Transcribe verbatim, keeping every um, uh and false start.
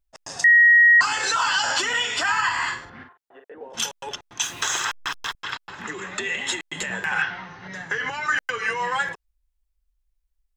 I'm not a kitty cat! You a dead kitty cat. Hey, Mario, you alright?